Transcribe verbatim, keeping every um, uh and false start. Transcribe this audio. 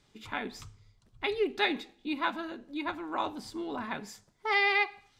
Which house? And you don't. You have a you have a rather smaller house.